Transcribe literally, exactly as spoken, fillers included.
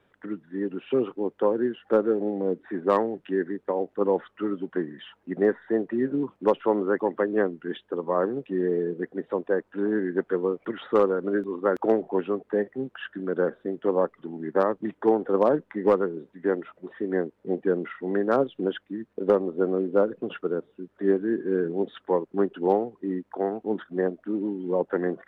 produzir os seus relatórios para uma decisão que é vital para o futuro do país. E nesse sentido, nós fomos acompanhando este trabalho, que é da Comissão Técnica presidida pela professora Maria do Rosário, com um conjunto de técnicos que merecem toda a credibilidade e com um trabalho que agora tivemos conhecimento em termos preliminares, mas que vamos analisar e que nos parece ter uh, um suporte muito bom e com um documento altamente